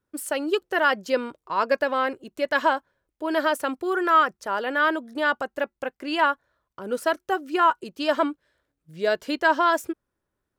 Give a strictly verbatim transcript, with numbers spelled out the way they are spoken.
संयुक्तराज्यम् आगतवान् इत्यतः पुनः सम्पूर्णा चालनानुज्ञापत्रप्रक्रिया अनुसर्तव्या इति अहं व्यथितः अस्मि।